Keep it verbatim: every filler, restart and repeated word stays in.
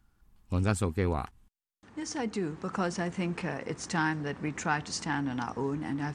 昂山素姬話：Yes, I do, because I think uh, it's time that we try to stand on our own, and I